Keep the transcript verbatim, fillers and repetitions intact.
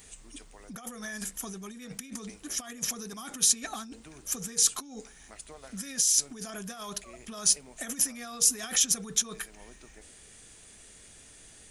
government, for the Bolivian people fighting for the democracy and for this coup. This, without a doubt, plus everything else, the actions that we took